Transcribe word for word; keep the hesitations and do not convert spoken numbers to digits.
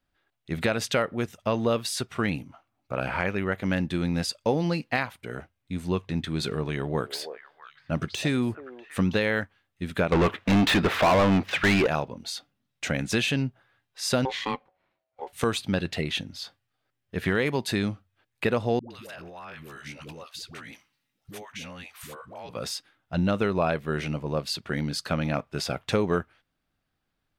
You've got to start with A Love Supreme, but I highly recommend doing this only after you've looked into his earlier works. Number two, from there, you've got to look into the following three albums: Transition, Sonship, First Meditations. If you're able to, get a hold of that live version of Love Supreme. Fortunately for all of us, another live version of A Love Supreme is coming out this October.